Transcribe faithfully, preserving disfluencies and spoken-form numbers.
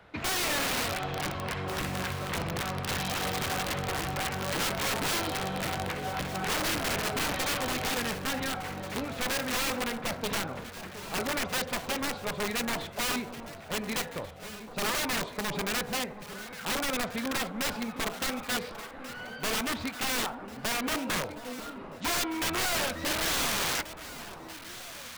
En España, un soberbio álbum en castellano. Algunos de estos temas los oiremos hoy en directo. Saludamos, como se merece, a una de las figuras más importantes de la música del mundo, Joan Manuel Serrat.